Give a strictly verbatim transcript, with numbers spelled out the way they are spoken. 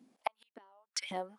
And he bowed to him